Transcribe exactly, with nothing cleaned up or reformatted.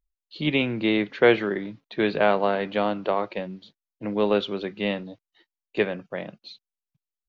Keating gave Treasury to his ally John Dawkins, and Willis was again given France.